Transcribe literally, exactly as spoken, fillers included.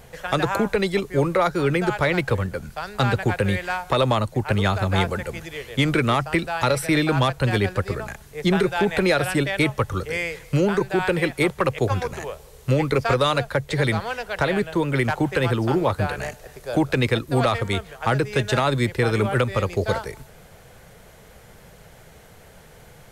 அந்த கூட்டணியில் ஒன்றாக இணைந்து பயணிக்க வேண்டும். அந்த கூட்டணி பலமான கூட்டணியாக அமைய வேண்டும். இன்று நாட்டில் அரசியலிலும் மாற்றங்கள் ஏற்பட்டுள்ளன. இன்று கூட்டணி அரசியல் ஏற்பட்டுள்ளது. மூன்று கூட்டணிகள் ஏற்பட போகின்றன. மூன்று பிரதான கட்சிகளின் தலைமைத்துவங்களின் கூட்டணிகள் உருவாகின்றன. கூட்டணிகள் ஊடாகவே அடுத்த ஜனாதிபதி தேர்தலும் இடம்பெறப் போகிறது.